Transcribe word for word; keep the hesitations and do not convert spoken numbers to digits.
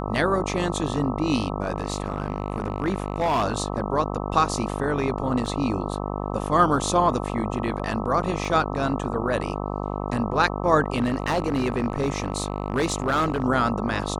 Narrow chances indeed by this time, for the brief pause had brought the posse fairly upon his heels. The farmer saw the fugitive and brought his shotgun to the ready, and Black Bart, in an agony of impatience, raced round and round the master.